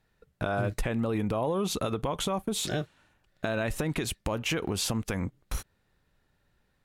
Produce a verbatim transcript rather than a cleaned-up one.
uh, mm. ten million dollars at the box office. Yeah. And I think its budget was something